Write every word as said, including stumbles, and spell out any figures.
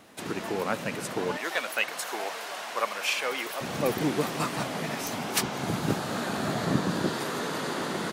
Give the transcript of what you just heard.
It's pretty cool, and I think it's cool. You're going to think it's cool, but I'm going to show you up close. Ooh, look, look, look, look at this.